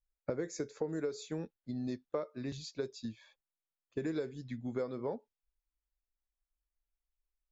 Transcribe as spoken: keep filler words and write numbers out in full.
Avec cette formulation, il n'est pas législatif. Quel est l'avis du Gouvernement ?